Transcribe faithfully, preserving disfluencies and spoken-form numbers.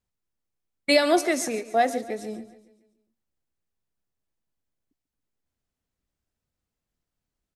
Digamos que sí, puedo decir que sí.